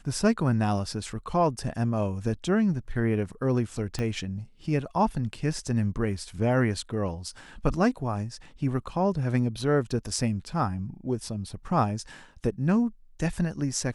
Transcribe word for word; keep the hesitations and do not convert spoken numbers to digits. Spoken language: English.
The psychoanalysis recalled to M O that during the period of early flirtation, he had often kissed and embraced various girls, but likewise he recalled having observed at the same time, with some surprise, that no definitely sexual